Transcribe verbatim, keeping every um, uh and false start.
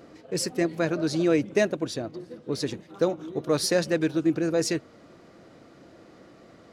esse tempo vai reduzir em oitenta por cento. Ou seja, então o processo de abertura da empresa vai ser